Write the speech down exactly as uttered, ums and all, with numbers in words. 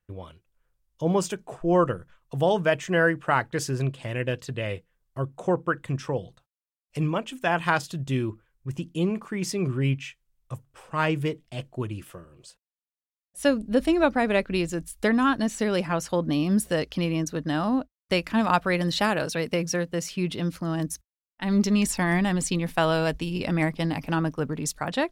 Almost a quarter of all veterinary practices in Canada today are corporate-controlled, and much of that has to do with the increasing reach of private equity firms. So the thing about private equity is it's they're not necessarily household names that Canadians would know. They kind of operate in the shadows, right? They exert this huge influence. I'm Denise Hearn. I'm a senior fellow at the American Economic Liberties Project.